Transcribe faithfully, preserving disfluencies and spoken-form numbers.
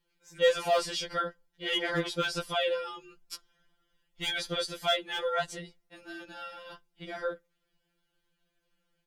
There's a loss of Shakur. Yeah, he was supposed to fight, um, he was supposed to fight Navarrete, and then, uh, he got hurt.